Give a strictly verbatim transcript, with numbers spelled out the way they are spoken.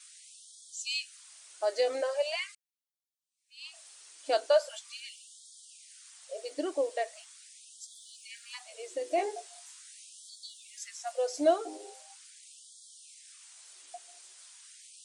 सी हजम नहेले डी क्षत सृष्टि ए भितर कोटा ठीक तीस सेकेंड शेष प्रश्न